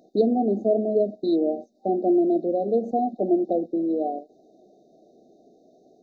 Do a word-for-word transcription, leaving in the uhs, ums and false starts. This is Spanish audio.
tienden a ser muy activas, tanto en la naturaleza como en cautividad.